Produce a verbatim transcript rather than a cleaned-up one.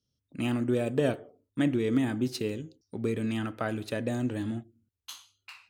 Nino dwe adek me dwe me abicel obedo nino pa lucaden remo.